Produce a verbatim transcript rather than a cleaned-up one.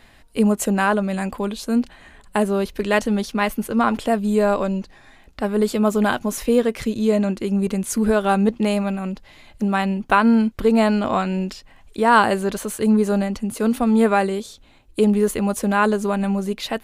emotional und melancholisch sind. Also ich begleite mich meistens immer am Klavier und da will ich immer so eine Atmosphäre kreieren und irgendwie den Zuhörer mitnehmen und in meinen Bann bringen. Und ja, also das ist irgendwie so eine Intention von mir, weil ich eben dieses Emotionale so an der Musik schätze.